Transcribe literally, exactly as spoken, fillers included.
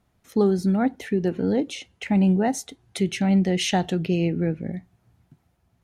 flows north through the village, turning west to join the Chateauguay River.